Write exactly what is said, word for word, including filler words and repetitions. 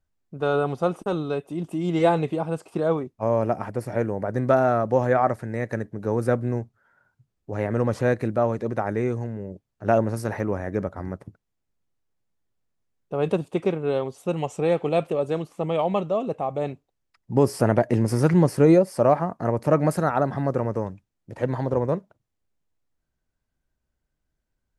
ده ده مسلسل تقيل تقيل يعني، فيه احداث كتير قوي. اه لا احداثه حلوه، وبعدين بقى ابوها يعرف ان هي كانت متجوزه ابنه، وهيعملوا مشاكل بقى وهيتقبض عليهم و... لا المسلسل حلو هيعجبك عامه. طب انت تفتكر مسلسل المصريه كلها بتبقى زي مسلسل مي عمر ده ولا تعبان؟ بص انا بقى المسلسلات المصريه الصراحه انا بتفرج مثلا على محمد رمضان. بتحب محمد رمضان؟